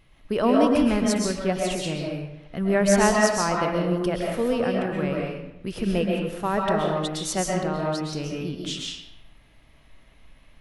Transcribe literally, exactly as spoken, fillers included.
We only commenced work yesterday, and we are satisfied that when we get fully underway, we can make from five dollars to seven dollars a day each.